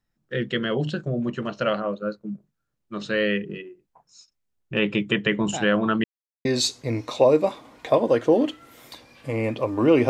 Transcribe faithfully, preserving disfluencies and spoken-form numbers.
El que me gusta es como mucho más trabajado, ¿sabes? Como, no sé, eh, eh, que, que te construya una. Is in clover colour, they call it, and I'm really